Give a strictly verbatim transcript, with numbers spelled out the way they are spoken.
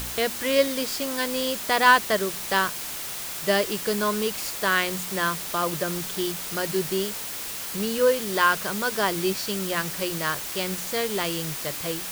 ꯑꯦꯄ꯭ꯔꯤꯜ ꯂꯤꯁꯤꯡ ꯑꯅꯤ ꯇꯔꯥꯇꯔꯨꯛꯇ ꯗ ꯏꯀꯣꯅꯣꯃꯤꯛ ꯇꯥꯏꯝꯁꯅ ꯄꯥꯎꯗꯝꯈꯤ ꯃꯗꯨꯗꯤ ꯃꯤꯑꯣꯏ ꯂꯥꯛꯈ ꯑꯃꯒ ꯂꯤꯁꯤꯡ ꯌꯥꯡꯈꯩꯅ ꯀꯦꯟꯁꯔ ꯂꯥꯏꯌꯦꯡ ꯆꯠꯊꯩ꯫